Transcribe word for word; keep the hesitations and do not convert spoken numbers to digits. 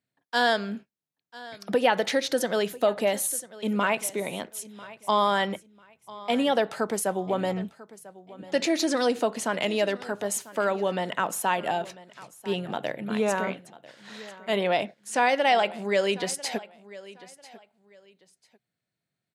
Um, um, but yeah, the church doesn't really focus, yeah, doesn't really in, my experience, in my experience, on any other purpose of a woman. The church doesn't really focus on any other purpose for a woman outside of being a mother, in my yeah. experience. Yeah. Anyway, sorry that I like really just took really just took